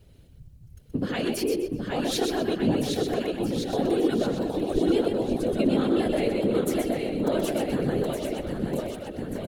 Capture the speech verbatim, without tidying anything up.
ভাই ভাই স্বাভাবিক স্বাভাবিক অমূল্য বাবা অমূল্য এবং মামলা দায়ের করেছে দশ টাকা দশ টাকা